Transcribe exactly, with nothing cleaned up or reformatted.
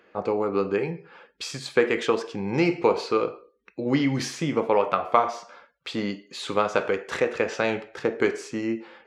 dans ton web building. Puis si tu fais quelque chose qui n'est pas ça, oui aussi, il va falloir que tu en fasses. Puis souvent, ça peut être très, très simple, très petit.